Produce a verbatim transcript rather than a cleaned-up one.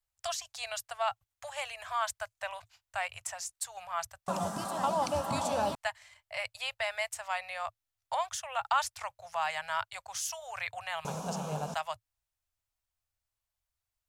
tosi kiinnostava puhelinhaastattelu, tai itse asiassa Zoom-haastattelu. Haluan vielä kysyä, että J P Metsävainio, onko sulla astrokuvaajana joku suuri unelma, jota sä vielä tavoitteet?